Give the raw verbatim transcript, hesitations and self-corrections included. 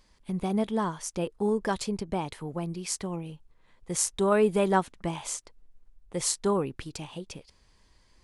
And then at last they all got into bed for Wendy's story, the story they loved best, the story Peter hated.